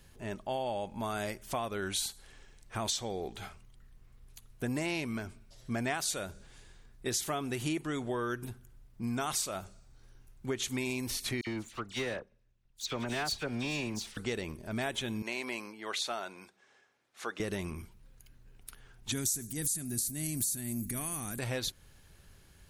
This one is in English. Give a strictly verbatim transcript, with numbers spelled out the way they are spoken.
and all my father's household. The name Manasseh is from the Hebrew word nasa, which means to forget. So Manasseh means forgetting. Imagine naming your son forgetting. Joseph gives him this name, saying, God has